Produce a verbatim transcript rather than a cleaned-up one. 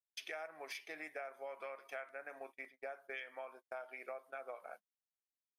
گر مشکلی در وادار کردن مدیریت به اعمال تغییرات ندارد.